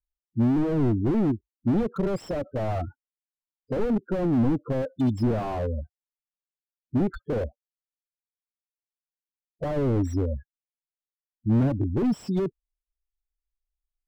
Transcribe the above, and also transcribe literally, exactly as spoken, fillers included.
Но, увы, не красота, только мука идеала. Никто. Поэзия. Над высью